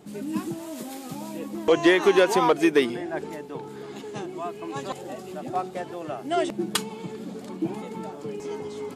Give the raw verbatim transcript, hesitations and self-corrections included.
और जे कुछ अच्छी मर्जी दई